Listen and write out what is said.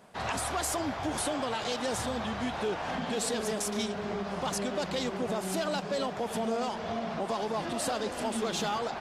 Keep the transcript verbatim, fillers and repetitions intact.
À soixante pour cent dans la réalisation du but de, de Czerwierski, parce que Bakayoko va faire l'appel en profondeur. On va revoir tout ça avec François Charles.